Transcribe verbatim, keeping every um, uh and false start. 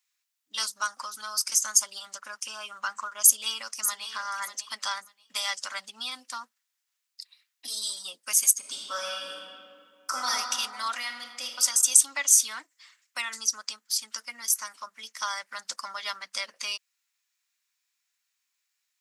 los bancos nuevos que están saliendo, creo que hay un banco brasilero que maneja el cuenta de alto rendimiento y pues este tipo de, como de que no realmente, o sea, sí es inversión, pero al mismo tiempo siento que no es tan complicada de pronto como ya meterte